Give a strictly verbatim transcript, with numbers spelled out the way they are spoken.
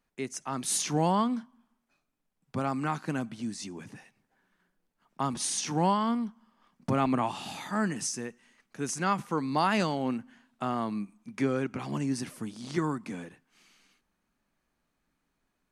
It's I'm strong, but I'm not going to abuse you with it. I'm strong, but I'm going to harness it because it's not for my own um, good, but I want to use it for your good.